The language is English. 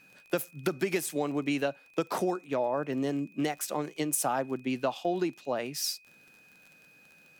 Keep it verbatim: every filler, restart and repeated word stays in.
The, the biggest one would be the, the courtyard, and then next on inside would be the holy place.